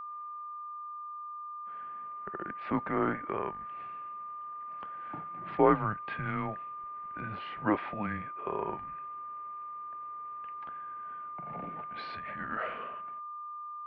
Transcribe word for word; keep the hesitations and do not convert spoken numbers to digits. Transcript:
Alright, so guy, um, five root two is roughly, um, let me see here.